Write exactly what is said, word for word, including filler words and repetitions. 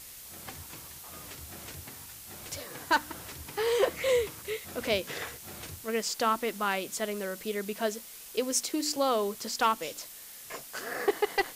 Okay, we're gonna stop it by setting the repeater because it was too slow to stop it.